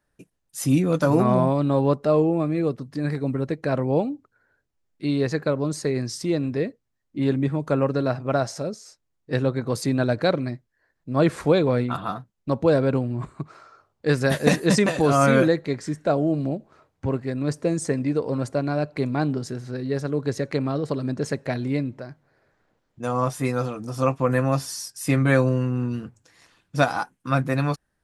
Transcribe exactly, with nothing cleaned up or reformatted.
Sí, bota humo. No, no bota humo, amigo. Tú tienes que comprarte carbón y ese carbón se enciende y el mismo calor de las brasas es lo que cocina la carne. No hay fuego ahí. Ajá. No puede haber humo. O sea, es, es A imposible que exista humo porque no está encendido o no está nada quemándose. O sea, ya es algo que se ha quemado, solamente se calienta. no, sí, nosotros, nosotros ponemos siempre un, o sea, mantenemos